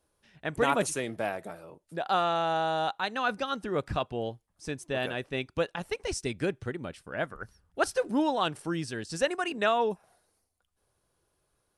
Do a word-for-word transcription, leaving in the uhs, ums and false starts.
And pretty Not much the same bag, I hope. Uh, I know I've gone through a couple since then, okay. I think, but I think they stay good pretty much forever. What's the rule on freezers? Does anybody know?